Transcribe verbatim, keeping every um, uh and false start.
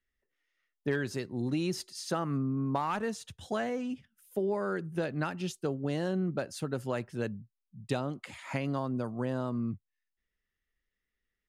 there's at least some modest play for the, not just the win, but sort of like the dunk, hang on the rim,